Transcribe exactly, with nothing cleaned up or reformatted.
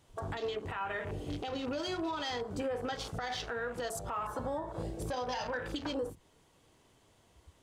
onion powder, and we really want to do as much fresh herbs as possible so that we're keeping the